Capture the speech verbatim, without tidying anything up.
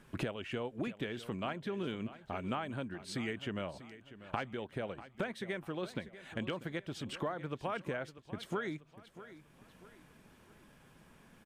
Kelly Show, weekdays from nine till noon on nine hundred C H M L. I'm Bill Kelly. Thanks again for listening. And don't forget to subscribe to the podcast. It's free.